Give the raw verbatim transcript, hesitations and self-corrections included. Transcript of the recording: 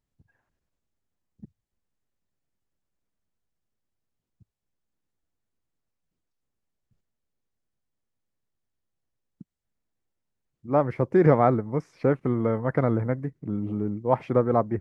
لا مش هطير يا معلم. بص، شايف المكنه اللي هناك دي، ال- الوحش ده بيلعب بيها.